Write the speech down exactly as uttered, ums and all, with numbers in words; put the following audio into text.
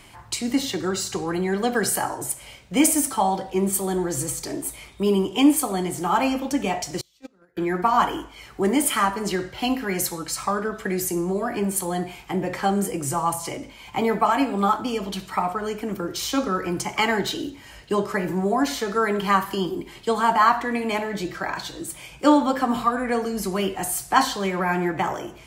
to the sugar stored in your liver cells. This is called insulin resistance, meaning insulin is not able to get to the sugar in your body. When this happens, your pancreas works harder, producing more insulin and becomes exhausted, and your body will not be able to properly convert sugar into energy. You'll crave more sugar and caffeine. You'll have afternoon energy crashes. It will become harder to lose weight, especially around your belly.